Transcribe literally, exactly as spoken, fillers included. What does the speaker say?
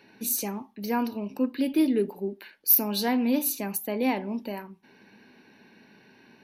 musiciens viendront compléter le groupe sans jamais s'y installer à long terme.